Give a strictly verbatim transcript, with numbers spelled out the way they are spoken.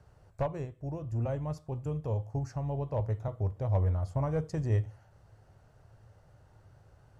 তবে পুরো জুলাই মাস পর্যন্ত খুব সম্ভবত অপেক্ষা করতে হবে না। শোনা যাচ্ছে যে